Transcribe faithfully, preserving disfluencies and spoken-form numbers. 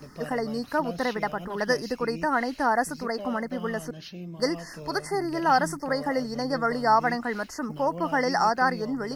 நீக்க உத்தரவிடப்பட்டுள்ளது. இதுகுறித்து அனைத்து அரசு துறைக்கும் அனுப்பியுள்ள சுற்றத்தில் புதுச்சேரியில் அரசு துறைகளில் இணைய வழி ஆவணங்கள் மற்றும் கோப்புகளில் ஆதார் எண் வெளி